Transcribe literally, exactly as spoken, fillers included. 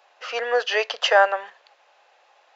фильмы с джеки чаном